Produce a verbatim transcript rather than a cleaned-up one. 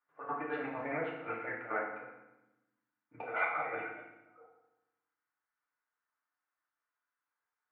Uno que te emociones perfectamente. De nada, gracias.